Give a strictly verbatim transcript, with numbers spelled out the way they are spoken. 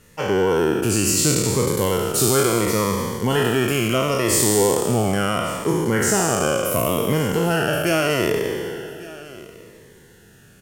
då, precis i slutet på sjuttiotalet, så var ju de liksom, man inte blivit inblandad i så många uppmärksammade fall. Men de här F B I